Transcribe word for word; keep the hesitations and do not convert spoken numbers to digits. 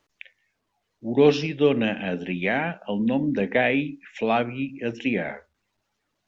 Orosi dóna a Adrià el nom de Gai Flavi Adrià.